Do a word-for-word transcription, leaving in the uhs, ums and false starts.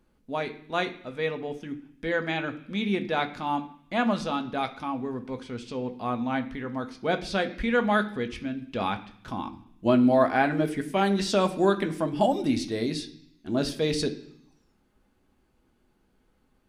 White Light, available through bear manor media dot com, amazon dot com, wherever books are sold online, Peter Mark's website, peter mark richmond dot com. One more item, if you find yourself working from home these days, and let's face it,